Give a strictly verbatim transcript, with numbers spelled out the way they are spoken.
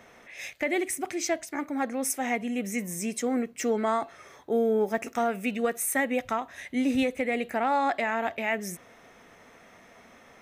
كذلك سبق لي شاركت معكم هذه الوصفه هذه اللي بزيت الزيتون والثومه، وغتلقاها في فيديوهات السابقه اللي هي كذلك رائعه رائعه بزاف.